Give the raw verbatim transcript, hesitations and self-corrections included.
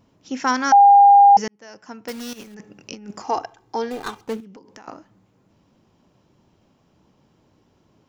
he found out he represented a company in the in court only after he booked out.